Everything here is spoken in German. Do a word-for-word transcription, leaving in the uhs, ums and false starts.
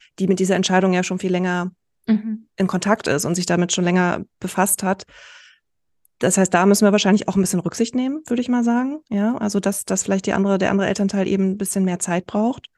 die mit dieser Entscheidung ja schon viel länger mhm. in Kontakt ist und sich damit schon länger befasst hat. Das heißt, da müssen wir wahrscheinlich auch ein bisschen Rücksicht nehmen, würde ich mal sagen. Ja, also dass, dass vielleicht die andere, der andere Elternteil eben ein bisschen mehr Zeit braucht.